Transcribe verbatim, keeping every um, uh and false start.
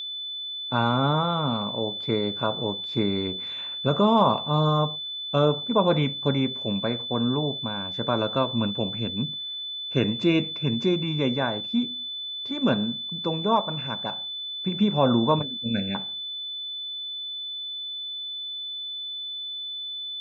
อ่าโอเคครับโอเคแล้วก็เออเออพี่ปอพอดีพอดีผมไปค้นรูปมาใช่ป่ะแล้วก็เหมือนผมเห็นเห็นเจเห็นเจดีย์ใหญ่ๆที่ที่เหมือนตรงยอดมันหักอ่ะพี่พี่พอรู้ว่ามันอยู่ตรงไหนอ่ะ